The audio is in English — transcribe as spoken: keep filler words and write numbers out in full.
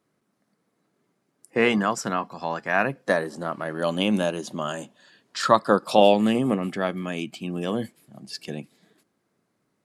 Hey, Nelson, alcoholic addict. That is not my real name. That is my trucker call name when I'm driving my eighteen-wheeler. No, I'm just kidding.